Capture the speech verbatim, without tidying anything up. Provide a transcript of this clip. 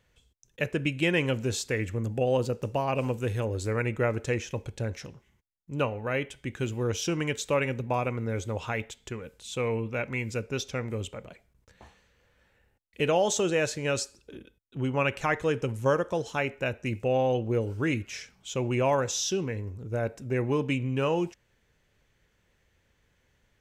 At the beginning of this stage, when the ball is at the bottom of the hill, is there any gravitational potential? No, right? Because we're assuming it's starting at the bottom and there's no height to it. So that means that this term goes bye-bye. It also is asking us, we want to calculate the vertical height that the ball will reach. So we are assuming that there will be no